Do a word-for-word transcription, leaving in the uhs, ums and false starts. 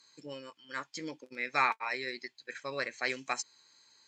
un un attimo come va, io gli ho detto: "Per favore fai un passo"